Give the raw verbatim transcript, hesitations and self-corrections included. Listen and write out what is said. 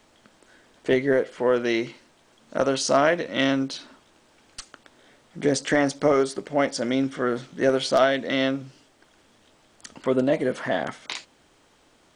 figure it for the other side, and just transpose the points I mean for the other side and for the negative half.